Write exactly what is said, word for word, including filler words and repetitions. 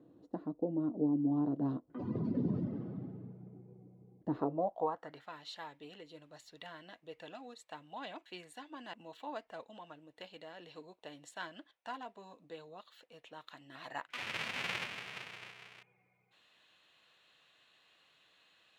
استحكما ومعارضة. تحمق والدفاع الشعبي لجنوب السودان بتلوث المياه في زمن مفوض الأمم المتحدة لحقوق الإنسان طلبوا بوقف إطلاق النار.